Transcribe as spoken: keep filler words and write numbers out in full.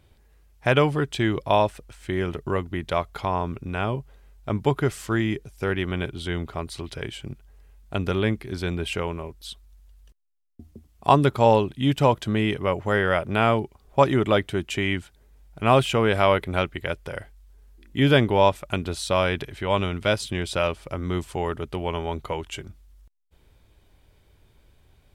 Head over to off field rugby dot com now and book a free thirty minute Zoom consultation, and the link is in the show notes. On the call, you talk to me about where you're at now, what you would like to achieve, and I'll show you how I can help you get there. You then go off and decide if you want to invest in yourself and move forward with the one-on-one coaching.